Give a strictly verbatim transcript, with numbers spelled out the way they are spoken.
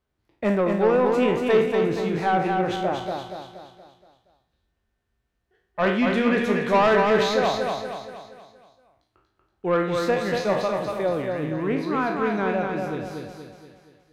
and the loyalty and faithfulness you have in your spouse? Are you doing it to guard yourself? Or are you setting yourself up for failure? And the reason why I bring that up is this.